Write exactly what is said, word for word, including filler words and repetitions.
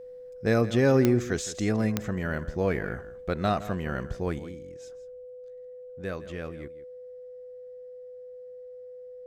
They'll jail you for stealing from your employer, but not from your employees. They'll jail you.